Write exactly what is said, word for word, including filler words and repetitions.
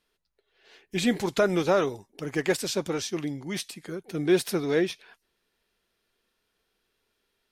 És important notar-ho, perquè aquesta separació lingüística també es tradueix